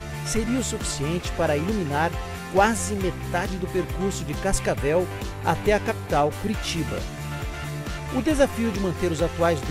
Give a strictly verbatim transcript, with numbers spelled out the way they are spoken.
seria o suficiente para iluminar quase metade do percurso de Cascavel até a capital, Curitiba. O desafio de manter os atuais